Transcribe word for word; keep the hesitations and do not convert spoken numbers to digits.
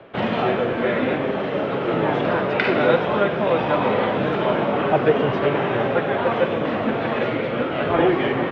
That's what I call a demo. A bit